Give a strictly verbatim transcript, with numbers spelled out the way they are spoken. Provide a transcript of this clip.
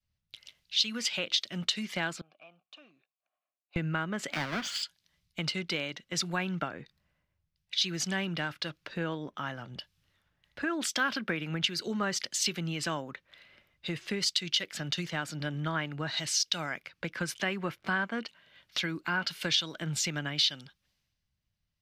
She was hatched in two thousand two. Her mum is Alice and her dad is Wainbow. She was named after Pearl Island. Pearl started breeding when she was almost seven years old. Her first two chicks in two thousand nine were historic because they were fathered through artificial insemination.